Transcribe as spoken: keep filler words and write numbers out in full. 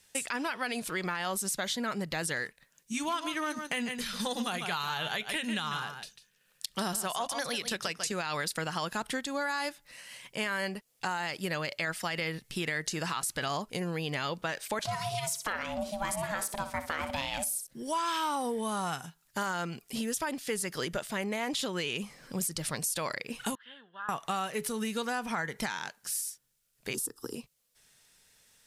Like, I'm not running three miles, especially not in the desert. You want, you want me to run? run and, and oh my God, God I cannot. Uh, so, so ultimately, ultimately, it took like, like two hours for the helicopter to arrive. And, uh, you know, it air flighted Peter to the hospital in Reno. But fortunately, he was fine. He was in the hospital for five days. Wow. Um, he was fine physically, but financially, it was a different story. Okay, wow. Uh, it's illegal to have heart attacks. Basically.